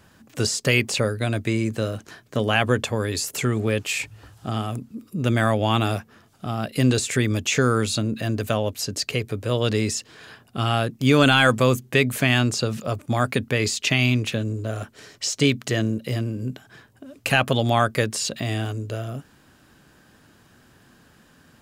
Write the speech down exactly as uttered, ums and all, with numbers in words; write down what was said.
The states are going to be the, the laboratories through which uh, the marijuana uh, industry matures and, and develops its capabilities. Uh, you and I are both big fans of, of market-based change and uh, steeped in, in capital markets and uh,